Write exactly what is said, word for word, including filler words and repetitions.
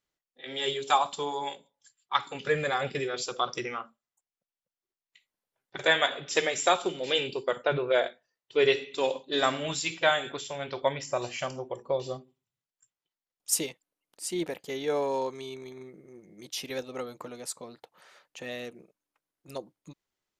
e mi ha aiutato a comprendere anche diverse parti di me. Per te ma- c'è mai stato un momento per te dove tu hai detto la musica in questo momento qua mi sta lasciando qualcosa? Sì, sì, perché io mi, mi- mi ci rivedo proprio in quello che ascolto. Cioè, no-